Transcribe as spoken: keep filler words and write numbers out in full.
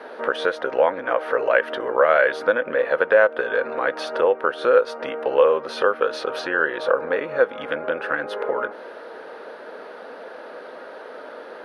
persisted long enough for life to arise, then it may have adapted and might still persist deep below the surface of Ceres, or may have even been transported